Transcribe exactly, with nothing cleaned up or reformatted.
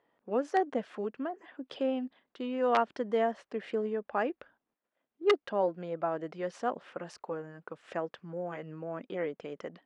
Was that the footman who came to you after death to fill your pipe? You told me about it yourself." Raskolnikov felt more and more irritated.